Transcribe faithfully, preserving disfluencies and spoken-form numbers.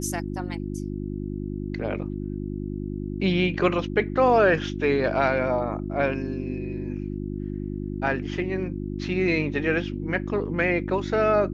Exactamente. Claro. Y con respecto este, a, al, al diseño en sí de interiores, me, me causa